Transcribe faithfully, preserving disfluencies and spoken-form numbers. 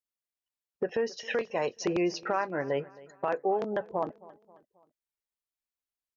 The first three gates are used primarily by all Nippon.